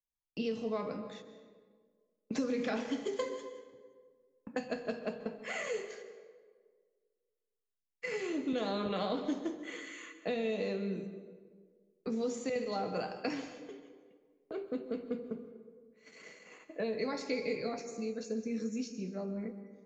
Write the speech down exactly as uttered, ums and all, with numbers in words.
Ia roubar bancos. Estou a brincar. Não, não. Ehm, vou ser ladra. Eh, eu acho que, eu acho que seria bastante irresistível, não é?